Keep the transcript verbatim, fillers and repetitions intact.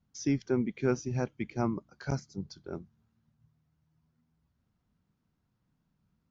He received them because he had become accustomed to them.